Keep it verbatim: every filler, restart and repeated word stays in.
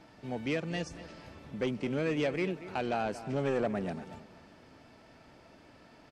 Como viernes veintinueve de abril a las nueve de la mañana.